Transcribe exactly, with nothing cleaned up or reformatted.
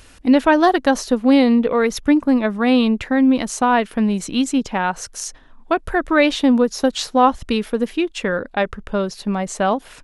And if I let a gust of wind or a sprinkling of rain turn me aside from these easy tasks, what preparation would such sloth be for the future? I proposed to myself.